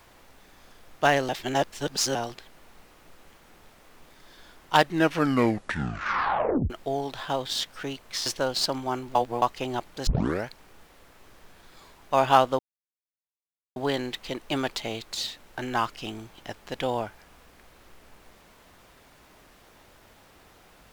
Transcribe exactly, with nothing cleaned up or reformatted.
by laughing at themselves. I'd never noticed. An old house creaks as though someone were walking up the stairs, or how the wind can imitate a knocking at the door.